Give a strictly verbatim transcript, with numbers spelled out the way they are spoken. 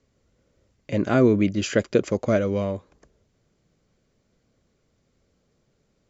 and I will be distracted for quite A while